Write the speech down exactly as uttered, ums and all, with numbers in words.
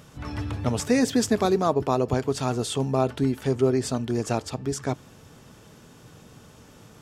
नमस्ते, एसबीएस नेपालीमा अब पालो भएको छ आज सोमबार दुई फेब्रुअरी सन् दुई हजार छब्बिसका